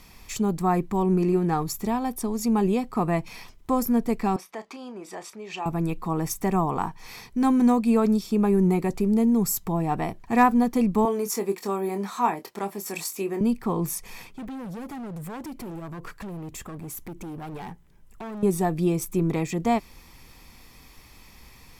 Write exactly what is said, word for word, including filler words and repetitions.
dva i pol milijuna Australaca uzima lijekove poznate kao statini za snižavanje kolesterola, no mnogi od njih imaju negativne nuspojave. Ravnatelj bolnice Victorian Heart, profesor Steven Nichols, je bio jedan od voditelja ovog kliničkog ispitivanja. On je za vijesti mreže D